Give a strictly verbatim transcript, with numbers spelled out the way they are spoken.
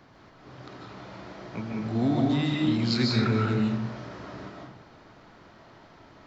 Гуди из игры.